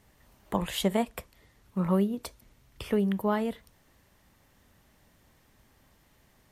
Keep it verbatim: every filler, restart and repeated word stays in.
Bolsiefic, Rhwyd, Llwyngwair.